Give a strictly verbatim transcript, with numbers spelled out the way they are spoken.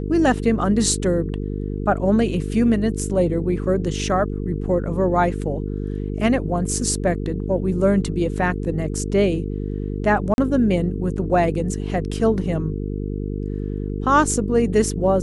We left him undisturbed, but only a few minutes later we heard the sharp report of a rifle, and at once suspected, what we learned to be a fact the next day, that one of the men with the wagons had killed him. Possibly this was